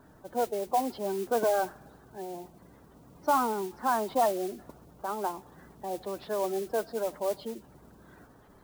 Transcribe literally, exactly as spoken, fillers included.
特别恭请这个呃上灿下云长老来主持我们这次的佛七。